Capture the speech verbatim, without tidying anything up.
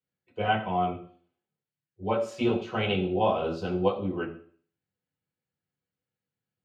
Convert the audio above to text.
back on what SEAL training was and what we were